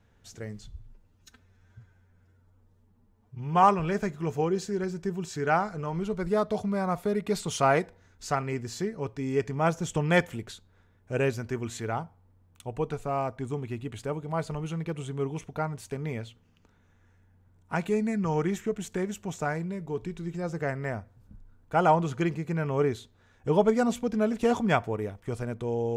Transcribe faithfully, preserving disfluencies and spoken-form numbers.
Strange. Μάλλον λέει θα κυκλοφορήσει Resident Evil σειρά. Νομίζω, παιδιά, το έχουμε αναφέρει και στο site σαν είδηση, ότι ετοιμάζεται στο Netflix Resident Evil σειρά. Οπότε θα τη δούμε και εκεί, πιστεύω, και μάλιστα νομίζω είναι και από τους δημιουργούς που κάνουν τις ταινίες. Αν και είναι νωρίς, ποιο πιστεύεις πως θα είναι γκοτί του δύο χιλιάδες δεκαεννέα? Καλά, όντως Green Kick είναι νωρίς. Εγώ, παιδιά, να σου πω την αλήθεια, έχω μια απορία ποιο θα είναι το